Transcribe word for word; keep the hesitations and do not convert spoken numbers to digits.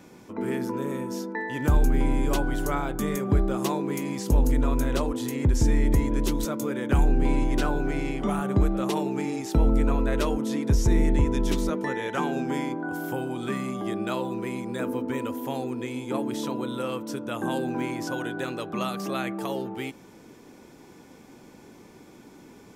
Business, you know me, always riding with the homies, smoking on that O G, the city, the juice, I put it on me. You know me, riding with the homies, smoking on that O G, the city, the juice, I put it on me. A fully, you know me, never been a phony, always showing love to the homies, holding down the blocks like Kobe.